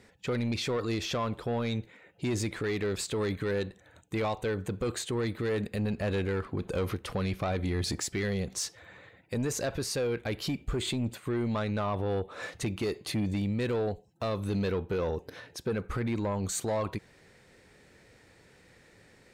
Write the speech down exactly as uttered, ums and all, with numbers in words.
Joining me shortly is Shawn Coyne. He is the creator of StoryGrid, the author of the book StoryGrid, and an editor with over twenty-five years experience. In this episode, I keep pushing through my novel to get to the middle of the middle build. It's been a pretty long slog to